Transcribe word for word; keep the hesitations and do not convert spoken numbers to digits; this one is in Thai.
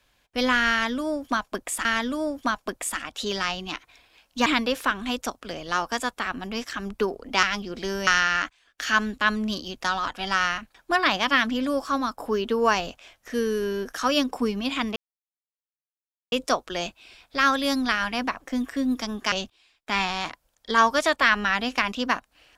เวลาลูกมาปรึกษาลูกมาปรึกษาทีไรเนี่ยอย่าทันได้ฟังให้จบเลยเราก็จะตามมันด้วยคำดุด่างอยู่เลยคำตำหนิอยู่ตลอดเวลาเมื่อไหร่ก็ตามที่ลูกเข้ามาคุยด้วยคือเขายังคุยไม่ทันได้จบเลยเล่าเรื่องราวได้แบบครึ่งๆกลางๆแต่เราก็จะตามมาด้วยการที่แบบ